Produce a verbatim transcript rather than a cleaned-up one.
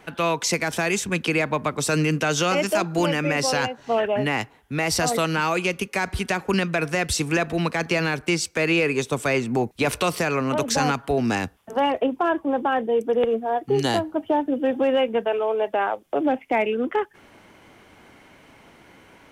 το ξεκαθαρίσουμε, κυρία Παπακοσταντίνου, τα ζώα δεν θα μπουν μέσα, ναι, μέσα στο ναό, γιατί κάποιοι τα έχουν μπερδέψει. Βλέπουμε κάτι αναρτήσεις περίεργες στο Facebook. Γι' αυτό θέλω να το ξαναπούμε. Δεν, υπάρχουν πάντα οι περίεργες αναρτήσεις. Ναι. Κάποιοι άνθρωποι που δεν κατανοούν τα βασικά ελληνικά.